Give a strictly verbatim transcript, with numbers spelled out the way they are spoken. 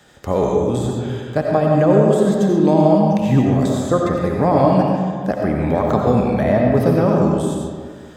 Suppose that my nose is too long, you are certainly wrong, that remarkable man with a nose.